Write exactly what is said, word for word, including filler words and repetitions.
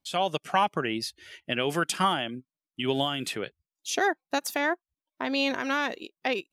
saw the properties, and over time, you align to it. Sure, that's fair. I mean, I'm not, I,